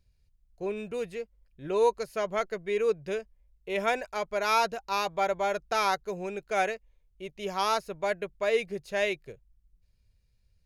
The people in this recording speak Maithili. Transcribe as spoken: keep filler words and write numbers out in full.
कुन्डुज लोकसभक विरुद्ध एहन अपराध आ बर्बरताक हुनकर इतिहास बड्ड पैघ छैक।